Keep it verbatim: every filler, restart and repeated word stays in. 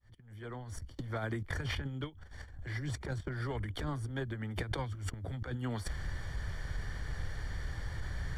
C'est une violence qui va aller crescendo jusqu'à ce jour du quinze mai deux mille quatorze où son compagnon